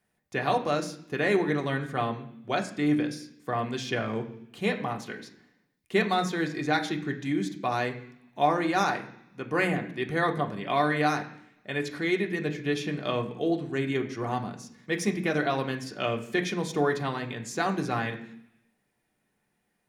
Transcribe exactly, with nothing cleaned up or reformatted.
To help us, today we're going to learn from Wes Davis from the show Camp Monsters. Camp Monsters is actually produced by R E I, the brand, the apparel company, R E I. And it's created in the tradition of old radio dramas, mixing together elements of fictional storytelling and sound design